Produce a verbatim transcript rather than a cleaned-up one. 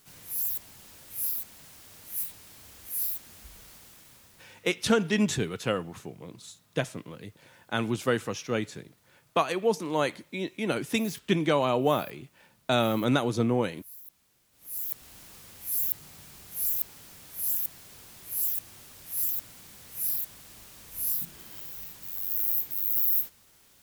It turned into a terrible performance, definitely, and was very frustrating. But it wasn't like, you, you know, things didn't go our way, um, and that was annoying.